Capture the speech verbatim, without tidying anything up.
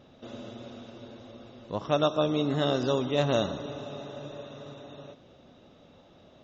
وخلق منها زوجها